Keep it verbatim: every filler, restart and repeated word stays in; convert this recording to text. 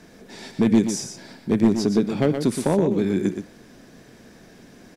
Maybe it's maybe it's a bit hard to follow, but it,